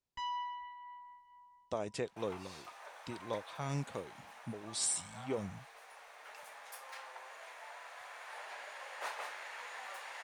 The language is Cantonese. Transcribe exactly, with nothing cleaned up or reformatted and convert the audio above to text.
大隻騾騾跌落坑渠冇屎用